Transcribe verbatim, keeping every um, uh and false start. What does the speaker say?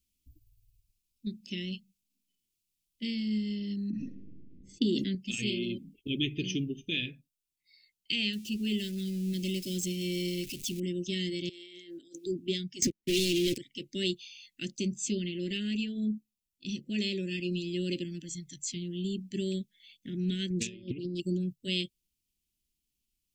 Ok. Ehm, sì, anche se Hai... Vuoi metterci un buffet? è anche quella una delle cose che ti volevo chiedere. Ho dubbi anche su quello, perché poi attenzione, l'orario, eh, qual è l'orario migliore per una presentazione di un libro? A maggio, Eh, quindi comunque